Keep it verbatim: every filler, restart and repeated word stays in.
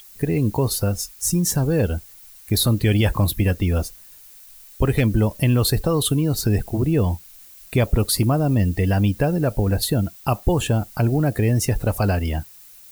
creen cosas sin saber que son teorías conspirativas. Por ejemplo, en los Estados Unidos se descubrió que aproximadamente la mitad de la población apoya alguna creencia estrafalaria.